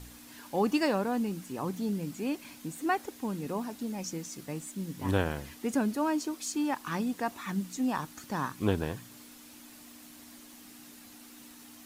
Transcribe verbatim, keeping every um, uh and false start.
어디가 열었는지 어디 있는지 이 스마트폰으로 확인하실 수가 있습니다. 네. 근데 전종환 씨 혹시 아이가 밤중에 아프다. 네네.